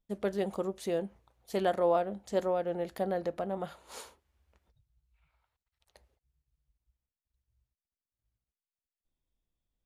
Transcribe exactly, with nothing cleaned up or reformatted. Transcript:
Se perdió en corrupción, se la robaron, se robaron el canal de Panamá.